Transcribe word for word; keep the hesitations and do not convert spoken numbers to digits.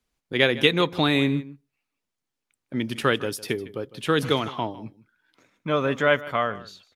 They got to get into a plane. I mean, Detroit does too, but Detroit's going home. No, they drive cars.